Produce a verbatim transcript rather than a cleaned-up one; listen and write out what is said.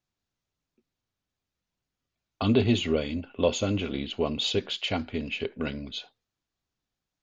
Under his reign, Los Angeles won six championship rings.